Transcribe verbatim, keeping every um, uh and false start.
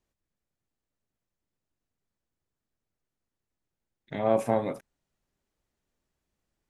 اه فاهمك.